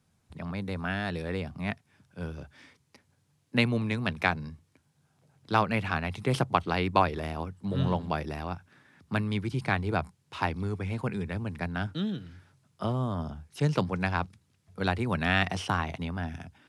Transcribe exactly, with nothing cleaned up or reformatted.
ยังไม่ได้มาหรืออะไรอย่างเงี้ยเออในมุมนึงเหมือนกันเราในฐานะที่ได้สปอตไลท์บ่อยแล้วมงลงบ่อยแล้วอะมันมีวิธีการที่แบบผายมือไปให้คนอื่นได้เหมือนกันนะเออเช่นสมมตินะครับเวลาที่หัวหน้าแอสไซน์อันนี้มา